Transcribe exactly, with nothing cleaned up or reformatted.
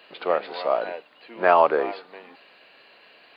to our society nowadays.